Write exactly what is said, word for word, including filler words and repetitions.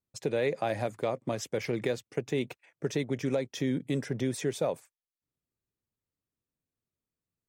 Today, I have got my special guest, Pratik. Pratik, would you like to introduce yourself?